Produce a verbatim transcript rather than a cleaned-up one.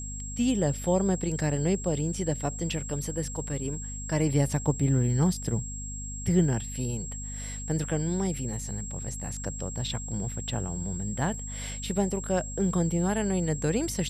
subtile forme prin care noi, părinții, de fapt încercăm să descoperim care e viața copilului nostru, tânăr fiind. Pentru că nu mai vine să ne povestească tot așa cum o făcea la un moment dat și pentru că în continuare noi ne dorim să